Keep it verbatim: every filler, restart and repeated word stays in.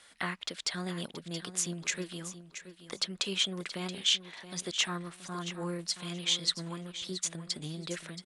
act of telling it would make it seem trivial. The temptation would vanish, as the charm of fond words vanishes when one repeats them to the indifferent.